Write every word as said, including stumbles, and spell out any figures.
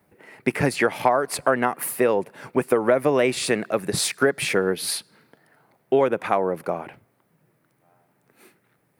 because your hearts are not filled with the revelation of the Scriptures or the power of God.